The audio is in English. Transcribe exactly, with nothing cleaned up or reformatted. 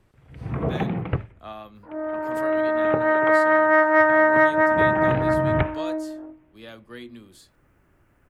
then um, I'm confirming it now in the episode. Uh, we're able to get it done this week, but we have great news.